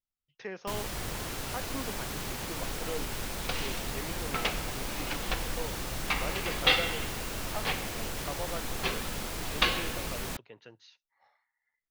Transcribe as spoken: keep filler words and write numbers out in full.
밑에서 사진도 같이 찍고 막 그런 되게 재밌는 거 만약에 당장에 잡아가지고 재밌게 해서 가면 또 괜찮지.